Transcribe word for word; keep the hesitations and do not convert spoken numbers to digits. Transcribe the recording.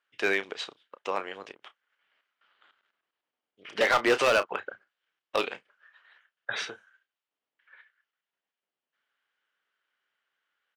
y te doy un beso, todo al mismo tiempo. Ya cambió toda la apuesta. Ok.